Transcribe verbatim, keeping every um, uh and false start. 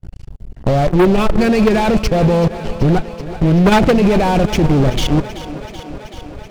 All right, we're not going to get out of trouble. We're not, we're not going to get out of tribulation.